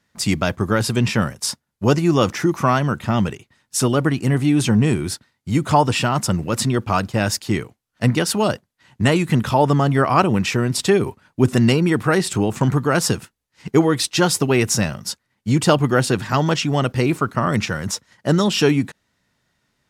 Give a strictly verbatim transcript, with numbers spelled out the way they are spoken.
To you by Progressive Insurance. Whether you love true crime or comedy, celebrity interviews or news, you call the shots on what's in your podcast queue. And guess what? Now you can call them on your auto insurance too with the Name Your Price tool from Progressive. It works just the way it sounds. You tell Progressive how much you want to pay for car insurance, and they'll show you.